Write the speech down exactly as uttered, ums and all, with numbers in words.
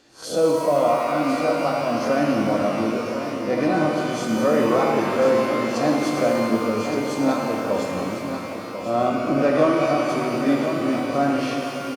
So far, and get back on training and what have you, they're going to have to do some very rapid, very intense training with those trips and that will cost them. Um, and they're going to have to re replenish